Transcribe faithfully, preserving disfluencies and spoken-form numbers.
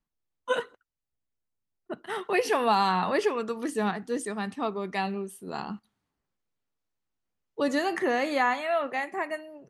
为什么啊？为什么都不喜欢，就喜欢跳过甘露寺啊？我觉得可以啊，因为我感觉它跟